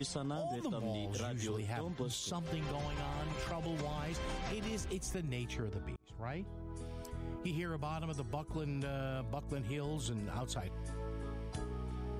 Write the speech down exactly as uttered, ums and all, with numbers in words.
All the malls usually have something going on trouble-wise. It is, it's the nature of the beast, right? You hear about them at the Buckland, uh, Buckland Hills and outside